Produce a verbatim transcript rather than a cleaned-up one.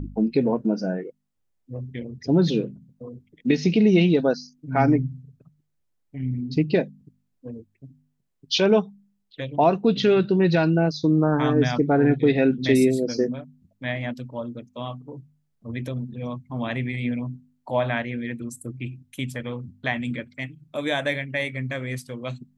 घूम के बहुत मजा आएगा। Okay okay. समझ रहे हो? ओके। बेसिकली यही है बस, खाने। हम्म। हम्म। ठीक है। ओके। चलो। चलो। और कुछ तुम्हें जानना सुनना हाँ, है मैं इसके बारे आपको में, कोई हेल्प चाहिए मैसेज वैसे? करूंगा। मैं या तो कॉल करता हूँ आपको। अभी तो जो हमारी भी यू नो कॉल आ रही है मेरे दोस्तों की कि चलो प्लानिंग करते हैं, अभी आधा घंटा एक घंटा वेस्ट होगा।